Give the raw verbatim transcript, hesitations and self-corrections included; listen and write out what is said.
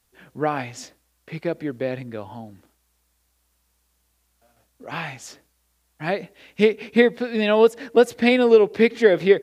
Rise, pick up your bed and go home. Rise, right? Here, here you know, let's let's paint a little picture of here.